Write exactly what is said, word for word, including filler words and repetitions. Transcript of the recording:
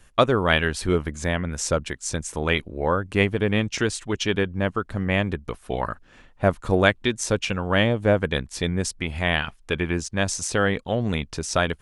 Other writers who have examined the subject since the late war gave it an interest which it had never commanded before, have collected such an array of evidence in this behalf that it is necessary only to cite a